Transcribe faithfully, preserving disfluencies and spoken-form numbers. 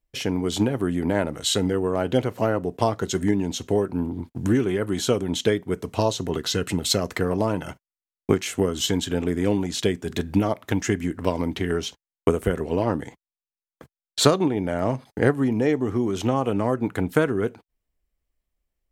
was never unanimous, and there were identifiable pockets of Union support in really every southern state with the possible exception of South Carolina, which was incidentally the only state that did not contribute volunteers for the Federal Army. Suddenly now, every neighbor who was not an ardent Confederate